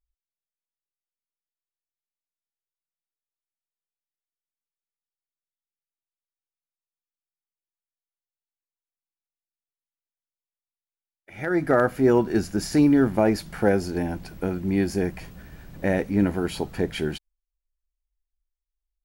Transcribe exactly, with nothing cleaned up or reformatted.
Harry Garfield is the Senior Vice President of Music at Universal Pictures.